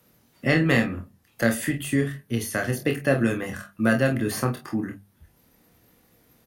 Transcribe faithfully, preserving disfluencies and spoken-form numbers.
Elle-même, ta future et sa respectable mère, madame de Sainte-Poule.